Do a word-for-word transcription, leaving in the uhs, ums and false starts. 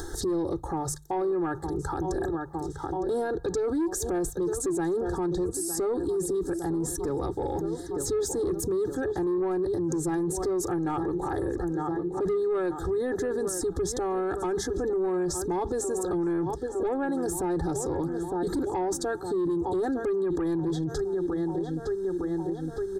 feel across all your marketing content. And Adobe Express makes designing content so easy for any skill level. Seriously, it's made for anyone, and design skills are not required. Whether you are a career-driven superstar, entrepreneur, small business owner, or running a side hustle, you can all start creating and bring your brand vision to your brand vision. Bring your brand vision.